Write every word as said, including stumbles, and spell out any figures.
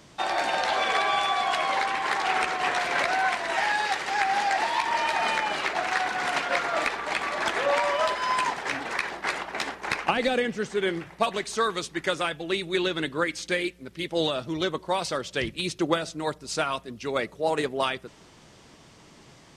I got interested in public service because I believe we live in a great state, and the people uh, who live across our state, east to west, north to south, enjoy a quality of life